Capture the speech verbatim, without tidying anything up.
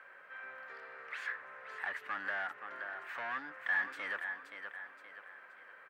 Expand the phone and change the